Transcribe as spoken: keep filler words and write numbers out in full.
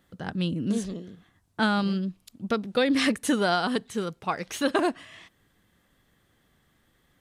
what that means. Mm-hmm. Um, but going back to the to the parks.